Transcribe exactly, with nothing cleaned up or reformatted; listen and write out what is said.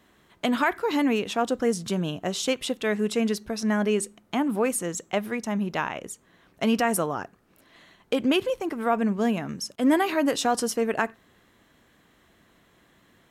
In Hardcore Henry, Scialto plays Jimmy, a shapeshifter who changes personalities and voices every time he dies. And he dies a lot. It made me think of Robin Williams, and then I heard that Scialto's favorite actor...